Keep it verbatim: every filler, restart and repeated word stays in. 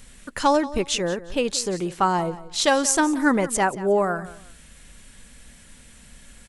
Colored picture, page thirty-five, shows some hermits at war.